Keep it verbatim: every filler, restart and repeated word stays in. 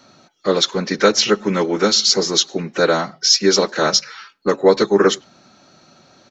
A les quantitats reconegudes se'ls descomptarà, si és el cas, la quota corresponent.